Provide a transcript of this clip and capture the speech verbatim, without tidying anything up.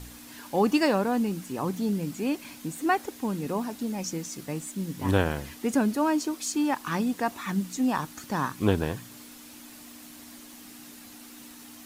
어디가 열었는지 어디 있는지 이 스마트폰으로 확인하실 수가 있습니다. 네. 근데 전종환 씨 혹시 아이가 밤중에 아프다. 네네.